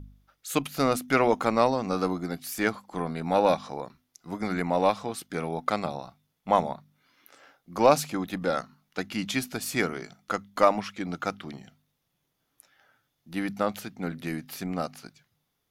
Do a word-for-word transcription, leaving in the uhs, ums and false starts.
Собственно, с Первого канала надо выгнать всех, кроме Малахова. Выгнали Малахова с Первого канала. Мама, глазки у тебя такие чисто серые, как камушки на катуне. девятнадцать ноль девять семнадцать.